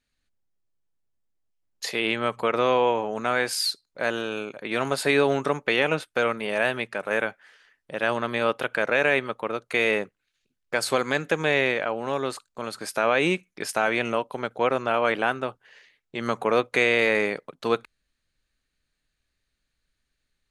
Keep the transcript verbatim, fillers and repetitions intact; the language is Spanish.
Sí, me acuerdo una vez, el, yo nomás he ido a un rompehielos, pero ni era de mi carrera, era un amigo de otra carrera y me acuerdo que casualmente me, a uno de los con los que estaba ahí, estaba bien loco, me acuerdo, andaba bailando y me acuerdo que tuve